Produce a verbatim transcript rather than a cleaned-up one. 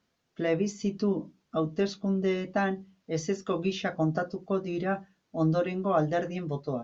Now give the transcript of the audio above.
Plebiszitu hauteskundeetan ezezko gisa kontatuko dira ondorengo alderdien botoak.